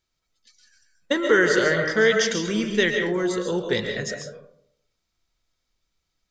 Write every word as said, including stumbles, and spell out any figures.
Members are encouraged to leave their doors open as